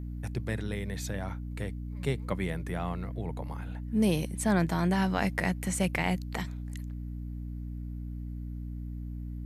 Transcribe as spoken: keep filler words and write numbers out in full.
tehty Berliinissä ja ke- keikkavientiä on ulkomaille. Niin, sanotaan tähän vaikka, että sekä että.